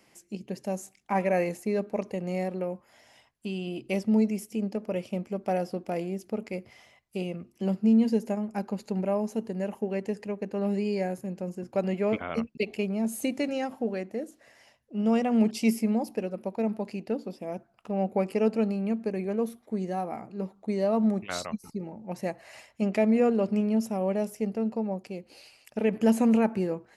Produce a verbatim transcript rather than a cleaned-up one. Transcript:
y tú estás agradecido por tenerlo. Y es muy distinto, por ejemplo, para su país porque em, los niños están acostumbrados a tener juguetes creo que todos los días. Entonces, cuando yo era Claro, pequeña sí tenía juguetes, no eran muchísimos, pero tampoco eran poquitos, o sea, como cualquier otro niño, pero yo los cuidaba, los cuidaba claro, muchísimo. O sea, en cambio, los niños ahora sienten como que reemplazan rápido.